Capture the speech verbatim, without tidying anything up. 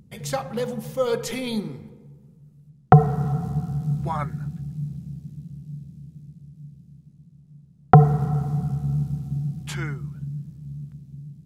Except level thirteen. One. Two.